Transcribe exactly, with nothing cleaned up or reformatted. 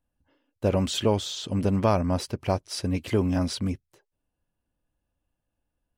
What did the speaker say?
där de slåss om den varmaste platsen i klungans mitt.